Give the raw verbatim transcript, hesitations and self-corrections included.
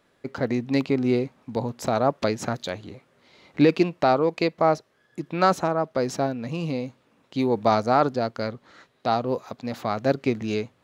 खरीदने के लिए बहुत सारा पैसा चाहिए, लेकिन तारों के पास इतना सारा पैसा नहीं है कि वो बाज़ार जाकर तारों अपने फ़ादर के लिए